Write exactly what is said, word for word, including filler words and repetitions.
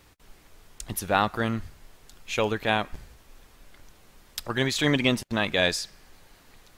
It's Valkyrin, shoulder cap. We're going to be streaming again tonight, guys.